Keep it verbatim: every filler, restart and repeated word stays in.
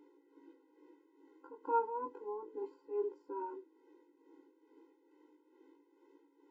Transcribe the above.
Какова плотность свинца?